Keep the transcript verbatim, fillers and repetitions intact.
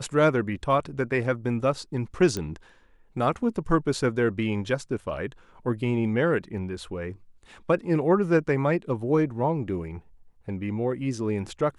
must rather be taught that they have been thus imprisoned, not with the purpose of their being justified or gaining merit in this way, but in order that they might avoid wrongdoing and be more easily instructed